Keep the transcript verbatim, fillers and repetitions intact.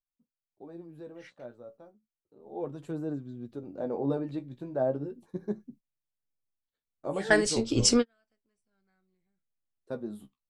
O benim üzerime çıkar zaten. Orada çözeriz biz bütün hani olabilecek bütün derdi. Ama şey Yani çok çünkü zor. içimin rahat etmesi önemli. Tabii